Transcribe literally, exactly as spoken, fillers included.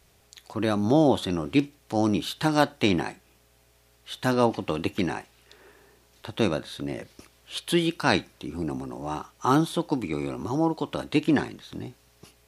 これはモーセの律法に従っていない。従うことできない。例えばですね、羊飼いっていうふうなものは安息日を守ることはできないんですね。